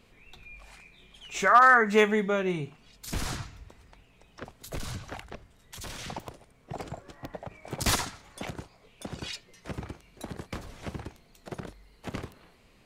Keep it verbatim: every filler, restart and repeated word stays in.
Charge, everybody!